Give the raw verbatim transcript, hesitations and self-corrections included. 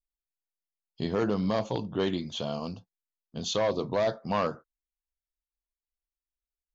He heard a muffled grating sound and saw the black mark